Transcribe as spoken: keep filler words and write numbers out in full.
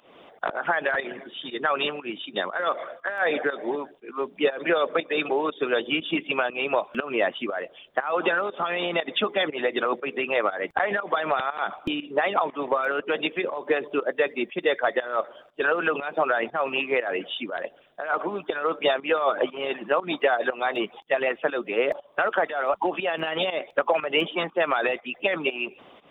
အဟန့်တိုင်းရှိတယ်နောက်နှင်းမှုတွေရှိနေမှာအဲ့တော့အဲ့ဒီအတွက်ကိုပြန်ပြီးတော့ပိတ်သိမ်းဖို့ဆိုတော့ရေးရှိစီမံကိန်းပေါ့လုပ်နေရရှိပါတယ်ဒါကိုကျွန်တော်တို့ဆောင်ရွက်ရင်းနဲ့တချို့ကက်တွေလည်းကျွန်တော်တို့ပိတ်သိမ်းခဲ့ပါတယ်အဲ့ဒီနောက်ပိုင်းမှာဒီ nine October တို့twenty-fifth August တို့ attack တွေဖြစ်တဲ့ခါကျတော့ကျွန်တော်တို့လုပ်ငန်းဆောင်တာတွေနှောင့်နှေးခဲ့တာတွေရှိပါတယ်အဲ့တော့အခုကျွန်တော်တို့ပြန်ပြီးတော့အရင်လုပ်နေကြလုပ်ငန်းတွေပြန်လည်ဆက်လုပ်တယ်နောက်တစ်ခါကျတော့ကိုဖီအာနန်ရဲ့ recommendation ဆက်မှာလည်းဒီ camp တွေ